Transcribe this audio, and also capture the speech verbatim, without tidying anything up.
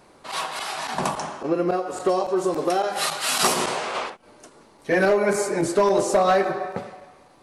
I'm going to mount the stoppers on the back. Okay, now we're going to install the side